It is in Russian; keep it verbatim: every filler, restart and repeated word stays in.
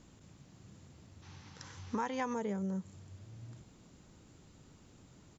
марья моревна